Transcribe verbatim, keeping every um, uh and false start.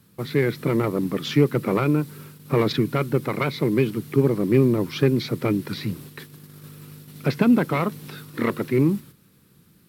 Va ser estrenada en versió catalana a la ciutat de Terrassa el mes d'octubre de mil nou-cents setanta-cinc. Estem d'acord? Repetim.